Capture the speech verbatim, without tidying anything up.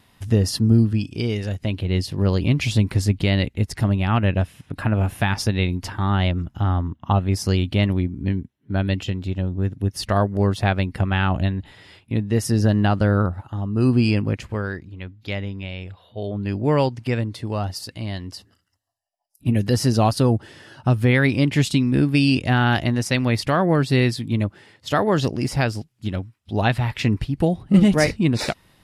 this movie is, I think it is really interesting because, again, it, it's coming out at a kind of a fascinating time. Um, obviously, again, we I mentioned, you know, with, with Star Wars having come out, and, you know, this is another uh, movie in which we're, you know, getting a whole new world given to us. And, you know, this is also a very interesting movie uh, in the same way Star Wars is. You know, Star Wars at least has, you know, live action people in it. Right. You know, Star